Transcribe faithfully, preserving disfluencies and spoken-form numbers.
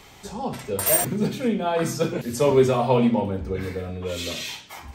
It's hot. It's actually nice. It's always a holy moment when you're a Nutella.